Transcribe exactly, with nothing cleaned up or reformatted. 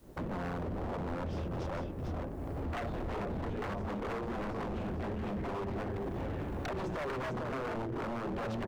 I just thought it was the whole Dutch